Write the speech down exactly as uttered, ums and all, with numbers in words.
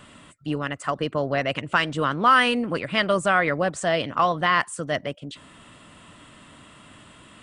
If you want to tell people where they can find you online, what your handles are, your website, and all of that so that they can